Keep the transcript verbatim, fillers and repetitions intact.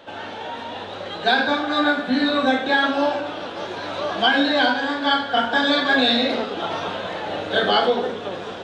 గతంలో మేము ఫీజులు కట్టాము మళ్ళీ అదనంగా కట్టలేమని బాబు